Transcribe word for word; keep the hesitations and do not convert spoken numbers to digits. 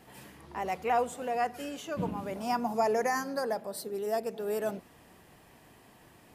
A la cláusula gatillo, como veníamos valorando, la posibilidad que tuvieron